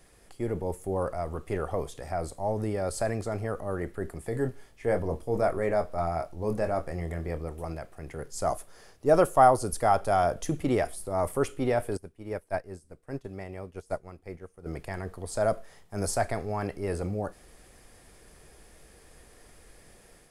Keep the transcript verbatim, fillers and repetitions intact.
executable for a repeater host. It has all the uh, settings on here already pre-configured, so you're able to pull that right up, uh, load that up, and you're going to be able to run that printer itself. The other files, it's got uh, two P D Fs. The uh, first P D F is the P D F that is the printed manual, just that one pager for the mechanical setup, and the second one is a more